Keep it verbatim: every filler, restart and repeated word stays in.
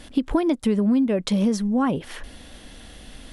He pointed through the window to his wife.